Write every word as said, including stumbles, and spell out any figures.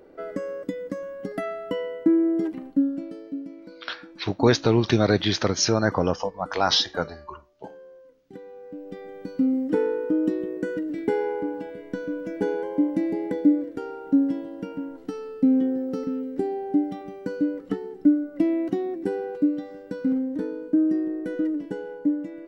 Fu questa l'ultima registrazione con la forma classica del gruppo.